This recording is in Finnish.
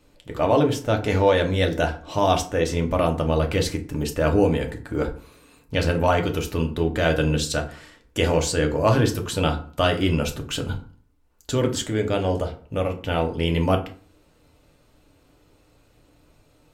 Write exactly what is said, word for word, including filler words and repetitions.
joka valmistaa kehoa ja mieltä haasteisiin parantamalla keskittymistä ja huomiokykyä. Ja sen vaikutus tuntuu käytännössä kehossa joko ahdistuksena tai innostuksena. Suorituskyvyn kannalta Noradrenaliini M A D.